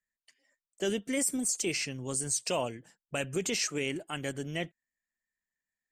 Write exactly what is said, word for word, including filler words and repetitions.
The replacement station was installed by British Rail under the Network